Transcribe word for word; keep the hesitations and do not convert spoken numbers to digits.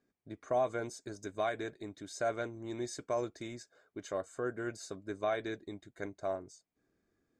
The province is divided into seven municipalities which are further subdivided into cantons.